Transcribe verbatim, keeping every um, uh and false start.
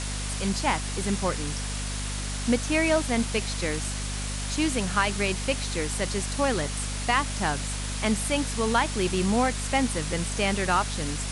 in check is important. Materials and fixtures. Choosing high-grade fixtures such as toilets, bathtubs, and sinks will likely be more expensive than standard options.